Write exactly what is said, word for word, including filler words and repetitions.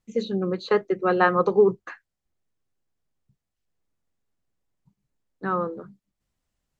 تحسش انه متشتت ولا مضغوط. اه والله.